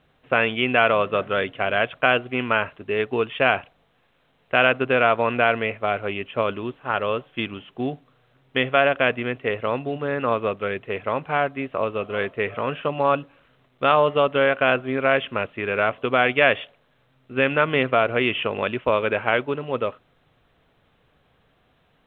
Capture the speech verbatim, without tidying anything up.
سنگین در آزادراه کرج قزوین محدوده گلشهر. تردد روان در محورهای چالوس، هراز، فیروزکوه، محور قدیم تهران بومن، آزادراه تهران پردیس، آزادراه تهران شمال و آزادراه قزوین رشت مسیر رفت و برگشت. ضمن محورهای شمالی فاقد هر گونه مداخله